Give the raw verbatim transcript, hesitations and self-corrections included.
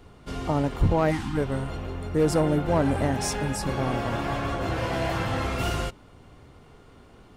On a quiet river, there's only one S in survival.